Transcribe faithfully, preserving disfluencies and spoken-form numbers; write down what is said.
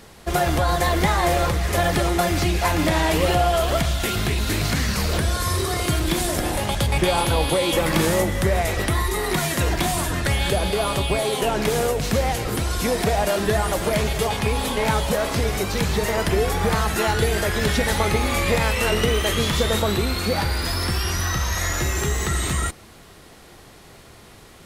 Down away the new way. Down away the new way. You better learn away from me now. Dirty Egyptian and big ground. Berlin Egyptian and Malika. Berlin Egyptian and Malika.